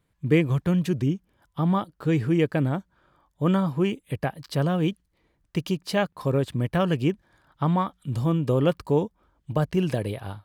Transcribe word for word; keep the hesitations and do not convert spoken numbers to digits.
ᱵᱮᱼᱜᱷᱚᱴᱚᱱ ᱡᱩᱫᱤ ᱟᱢᱟᱜ ᱠᱟᱹᱭ ᱦᱩᱭ ᱟᱠᱟᱱᱟ, ᱚᱱᱟᱦᱩᱭ ᱮᱴᱟᱜ ᱪᱟᱞᱟᱣᱤᱡ ᱛᱤᱠᱤᱪᱪᱷᱟ ᱠᱷᱚᱨᱚᱪ ᱢᱮᱴᱟᱣ ᱞᱟᱹᱜᱤᱫ ᱟᱢᱟᱜ ᱫᱷᱚᱱ ᱫᱟᱹᱣᱞᱟᱹᱛ ᱠᱚ ᱵᱟᱹᱛᱤᱞ ᱫᱟᱲᱮᱭᱟᱜᱼᱟ ᱾